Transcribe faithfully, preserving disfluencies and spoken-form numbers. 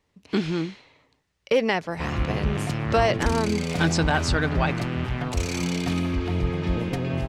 Mm-hmm. It never happens. But, um... And so that's sort of why...